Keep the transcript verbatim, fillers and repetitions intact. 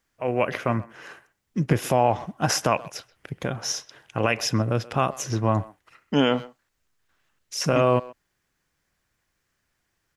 I'll watch from before I stopped because I like some of those parts as well. Yeah. So